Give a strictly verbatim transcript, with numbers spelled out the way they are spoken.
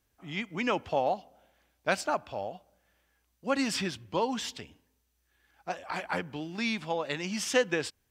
You, we know Paul. That's not Paul. What is his boasting? I, I, I believe, and he said this,